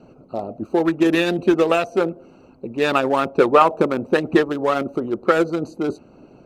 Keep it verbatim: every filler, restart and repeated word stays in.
Uh, before we get into the lesson, again, I want to welcome and thank everyone for your presence this